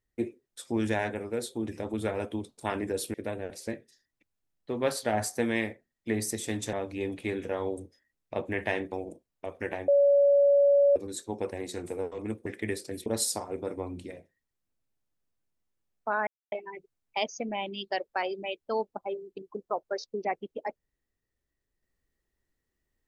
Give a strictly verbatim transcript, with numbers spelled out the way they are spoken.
School जाया करता था। स्कूल इतना कुछ ज्यादा दूर था नहीं, दस मिनट था घर से। तो बस रास्ते में प्ले स्टेशन चला, गेम खेल रहा हूँ अपने टाइम को। अपने टाइम तो किसी को पता नहीं चलता था, और मैंने क्विट के डिस्टेंस पूरा साल भर बंक किया है। वाह यार, ऐसे मैं नहीं कर पाई। मैं तो भाई बिल्कुल प्रॉपर स्कूल जाती थी।